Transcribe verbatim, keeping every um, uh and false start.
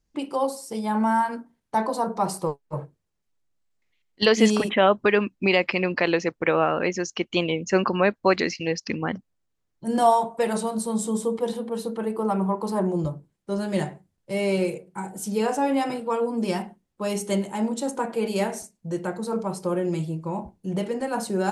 Típicos se llaman tacos al pastor. Los he Y escuchado, pero mira que nunca los he probado. Esos que tienen, son como de pollo, si no estoy mal. no, pero son son su- súper, súper, súper ricos, la mejor cosa del mundo. Entonces, mira, eh, ah, si llegas a venir a México algún día, pues ten- hay muchas taquerías de tacos al pastor en México. Depende de la ciudad.